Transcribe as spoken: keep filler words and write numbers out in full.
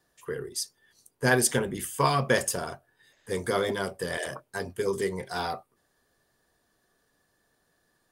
queries. That is going to be far better than going out there and building a